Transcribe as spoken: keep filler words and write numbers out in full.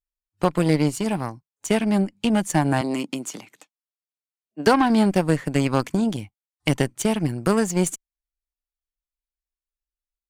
популяризировал термин «эмоциональный интеллект». До момента выхода его книги этот термин был известен